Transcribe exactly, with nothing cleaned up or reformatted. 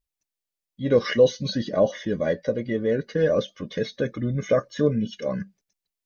Jedoch schlossen sich auch vier weitere Gewählte aus Protest der Grünen Fraktion nicht an.